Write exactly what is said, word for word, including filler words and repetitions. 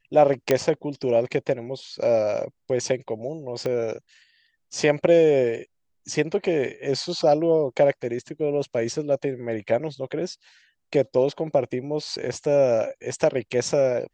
la riqueza cultural que tenemos ah, pues en común. O sea, siempre siento que eso es algo característico de los países latinoamericanos, ¿no crees? Que todos compartimos esta, esta riqueza